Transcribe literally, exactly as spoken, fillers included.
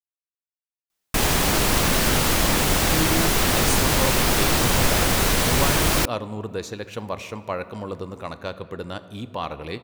മൂവായിരത്തി അറുന്നൂറ് ദശലക്ഷം വർഷം പഴക്കമുള്ളതെന്ന് കണക്കാക്കപ്പെടുന്ന ഈ പാറകളെ